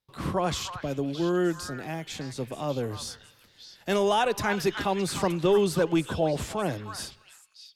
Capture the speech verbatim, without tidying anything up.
crushed by the words and actions of others. And a lot of times it comes from those that we call friends.